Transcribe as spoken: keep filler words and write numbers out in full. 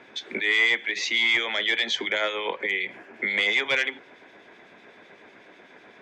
de presidio mayor en su grado eh, medio para el